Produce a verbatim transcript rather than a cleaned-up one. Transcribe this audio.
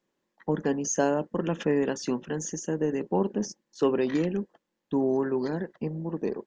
Organizada por la Federación Francesa de Deportes sobre Hielo, tuvo lugar en Burdeos.